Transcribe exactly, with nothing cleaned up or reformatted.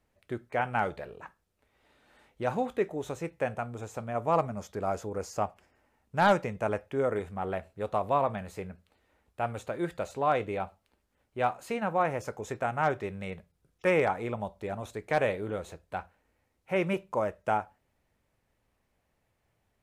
tykkään näytellä. Ja huhtikuussa sitten tämmöisessä meidän valmennustilaisuudessa näytin tälle työryhmälle, jota valmensin, tämmöistä yhtä slaidia. Ja siinä vaiheessa, kun sitä näytin, niin Tea ilmoitti ja nosti käden ylös, että hei Mikko, että